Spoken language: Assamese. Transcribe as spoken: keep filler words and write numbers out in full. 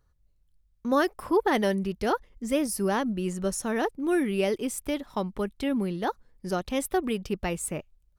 মই খুব আনন্দিত যে যোৱা বিছ বছৰত মোৰ ৰিয়েল ইষ্টেট সম্পত্তিৰ মূল্য যথেষ্ট বৃদ্ধি পাইছে।